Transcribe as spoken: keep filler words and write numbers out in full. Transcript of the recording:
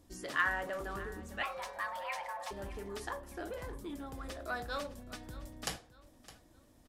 I don't know what to expect. You know, Kim Woo sucks, so yeah, you know, wherever I go, I go.